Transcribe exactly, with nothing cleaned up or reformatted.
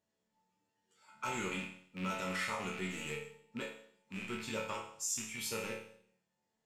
Ahuri, madame Charles bégayait. Mais, mon petit lapin, si tu savais...